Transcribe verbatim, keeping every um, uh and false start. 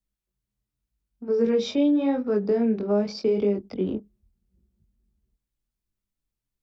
возвращение в эдем два серия три